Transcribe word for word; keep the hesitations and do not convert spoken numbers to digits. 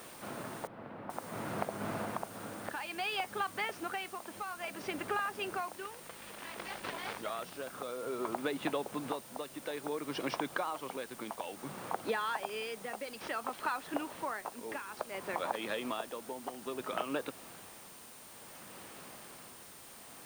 Ga je mee, klap best, nog even op de valreep Sinterklaas inkoop doen? Ja, zeg, uh, weet je dat, dat, dat je tegenwoordig eens een stuk kaas als letter kunt kopen? Ja, uh, daar ben ik zelf al vrouws genoeg voor, een oh. kaasletter. Hé, hey, hé, hey, maar dan, dan wil ik een letter